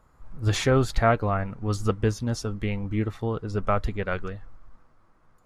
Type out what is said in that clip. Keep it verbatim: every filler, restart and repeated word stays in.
The show's tagline was "The business of being beautiful is about to get ugly".